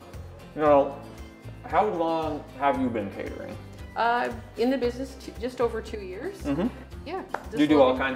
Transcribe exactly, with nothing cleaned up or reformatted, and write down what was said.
Now, how long have you been catering? Uh, in the business, t just over two years. Mm-hmm. Yeah. Do you do all kinds